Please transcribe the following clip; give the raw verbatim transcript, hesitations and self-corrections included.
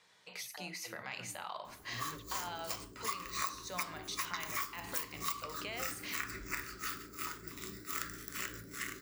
excuse for myself of putting so much time and effort and focus